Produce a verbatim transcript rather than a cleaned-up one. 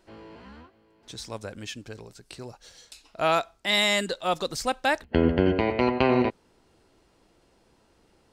Just love that mission pedal. It's a killer. Uh, and I've got the slap back.